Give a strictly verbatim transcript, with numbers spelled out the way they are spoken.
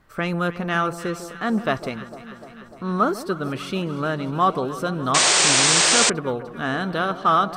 Framework analysis and vetting. Most of the machine learning models are not human interpretable and are hard